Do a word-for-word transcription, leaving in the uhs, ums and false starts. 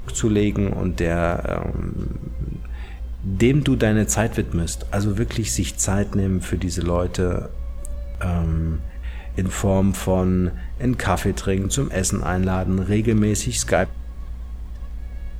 zu legen und der ähm, dem du deine Zeit widmest, also wirklich sich Zeit nehmen für diese Leute, ähm, in Form von einen Kaffee trinken, zum Essen einladen, regelmäßig Skype